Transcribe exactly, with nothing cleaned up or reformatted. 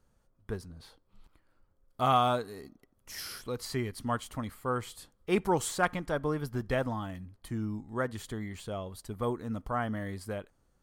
business. Uh, let's see. It's March twenty-first. April second, I believe, is the deadline to register yourselves to vote in the primaries that